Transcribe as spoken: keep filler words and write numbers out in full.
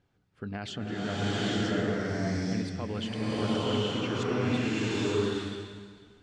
For National Geographic and is published in over twenty feature stories.